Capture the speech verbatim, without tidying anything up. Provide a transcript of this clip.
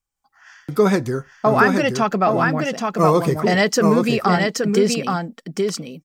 Go ahead, dear. Oh, oh I'm going to talk about oh, one I'm more thing. Talk about oh, okay, one more cool. And it's a oh, movie okay, cool. on, it's a movie Disney. on Disney.